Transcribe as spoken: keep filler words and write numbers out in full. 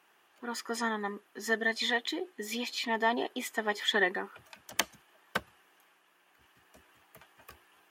"Rozkazano nam zebrać rzeczy, zjeść śniadanie i stawać w szeregach."